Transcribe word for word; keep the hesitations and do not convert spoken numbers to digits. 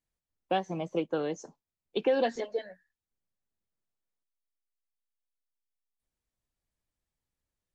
cada semestre y todo eso. ¿Y qué duración tiene?